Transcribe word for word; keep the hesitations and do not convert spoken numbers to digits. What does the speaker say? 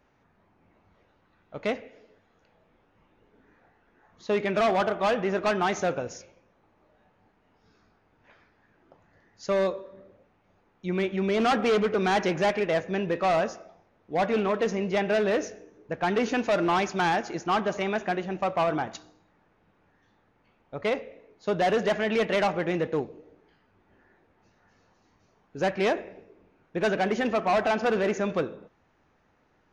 Okay. So you can draw what are called, these are called noise circles. So you may you may not be able to match exactly to F min, because what you'll notice in general is the condition for noise match is not the same as condition for power match. Okay. So there is definitely a trade-off between the two. Is that clear? Because the condition for power transfer is very simple.